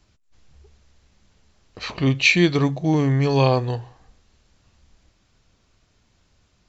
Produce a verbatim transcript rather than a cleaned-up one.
включи другую милану